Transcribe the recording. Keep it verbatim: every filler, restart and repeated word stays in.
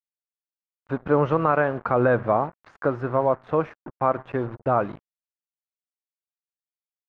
Wyprężona ręka lewa wskazywała coś uparcie w dali.